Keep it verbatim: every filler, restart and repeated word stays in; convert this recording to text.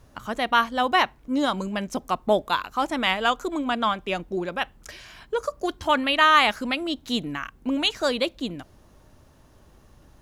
เข้าใจปะแล้วแบบเหงื่อมึงมันสกปรกอ่ะเข้าใจไหมแล้วคือมึงมานอนเตียงกูแล้วแบบแล้วก็กูทนไม่ได้อ่ะคือแม่งมีกลิ่นอ่ะมึงไม่เคยได้กลิ่น